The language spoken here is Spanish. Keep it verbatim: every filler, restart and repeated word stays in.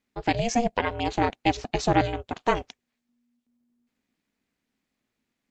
felices y para mí eso, eso, eso era lo importante.